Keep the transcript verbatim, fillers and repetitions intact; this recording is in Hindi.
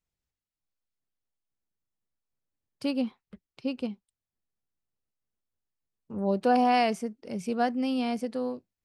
ठीक है। ठीक है। वो तो है, ऐसे ऐसी बात नहीं है, ऐसे तो